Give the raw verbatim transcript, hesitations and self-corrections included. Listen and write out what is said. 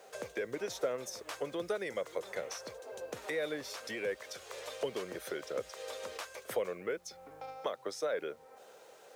Der Mittelstands- und Unternehmer-Podcast. Ehrlich, direkt und ungefiltert. Von und mit Markus Seidel.